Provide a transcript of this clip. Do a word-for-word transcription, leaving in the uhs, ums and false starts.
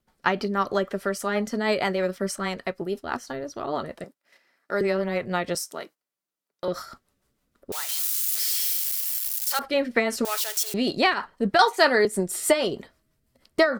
I did not like the first line tonight, and they were the first line, I believe, last night as well, and I think, or the other night, and I just, like, ugh. Why? Tough game for fans to watch on T V. Yeah, the Bell Center is insane. There are